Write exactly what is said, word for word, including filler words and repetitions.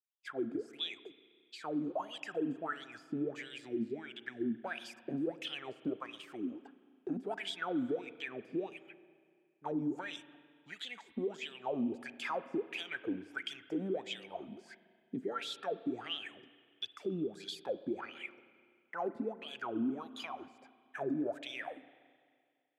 Travis Link. So why are they wearing soldiers or white in the West, or what kind of flip on the sword? What is no white and white? No vape. You can expose your lungs to toxic chemicals that can damage your lungs. If you're stuck behind, the tools are stuck behind. Don't want either work out and work out.